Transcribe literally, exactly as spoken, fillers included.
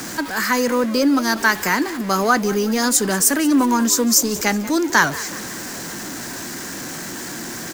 Hairudin mengatakan bahwa dirinya sudah sering mengonsumsi ikan buntal